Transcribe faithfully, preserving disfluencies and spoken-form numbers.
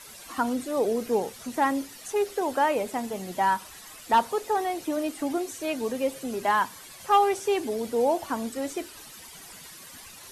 광주 오 도, 부산 칠 도가 예상됩니다. 낮부터는 기온이 조금씩 오르겠습니다. 서울 십오 도, 광주 십 도,